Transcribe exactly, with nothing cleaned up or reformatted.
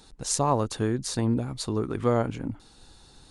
The solitude seemed absolutely virgin.